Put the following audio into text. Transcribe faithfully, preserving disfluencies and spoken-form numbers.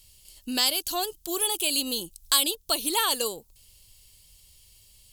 Marathon पूर्ण केली मी आणि पहिला आलो.